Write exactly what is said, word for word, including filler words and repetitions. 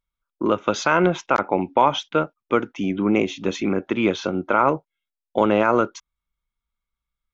La façana està composta a partir d'un eix de simetria central on hi ha l'accés.